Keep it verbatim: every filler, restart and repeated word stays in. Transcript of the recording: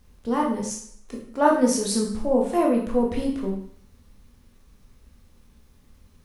Gladness, the gladness of some poor, very poor people.